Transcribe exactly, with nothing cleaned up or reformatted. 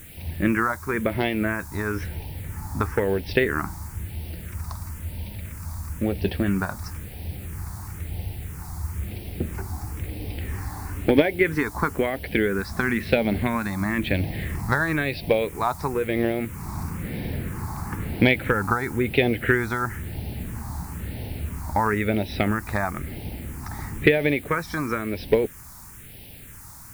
And directly behind that is the forward stateroom with the twin beds. Well, that gives you a quick walkthrough of this thirty-seven Holiday Mansion. Very nice boat, lots of living room. Make for a great weekend cruiser or even a summer cabin. If you have any questions on this boat,